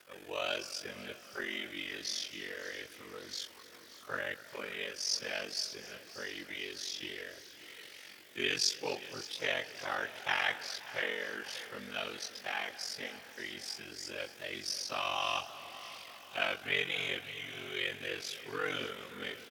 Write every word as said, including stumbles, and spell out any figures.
it was in the previous year. If it was correctly assessed in the previous year. This will protect our taxpayers from those tax increases that they saw. Uh, many of you in this room, if